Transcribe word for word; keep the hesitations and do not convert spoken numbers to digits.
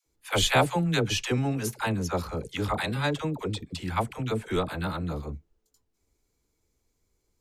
Verschärfung der Bestimmung ist eine Sache, ihre Einhaltung und die Haftung dafür eine andere.